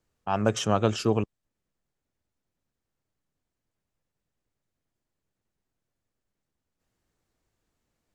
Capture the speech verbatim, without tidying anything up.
ما عندكش مجال شغل؟